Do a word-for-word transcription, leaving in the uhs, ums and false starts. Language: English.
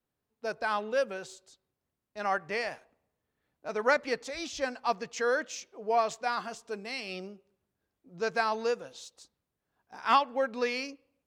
that thou livest and art dead. Now the reputation of the church was, thou hast a name that thou livest. Outwardly,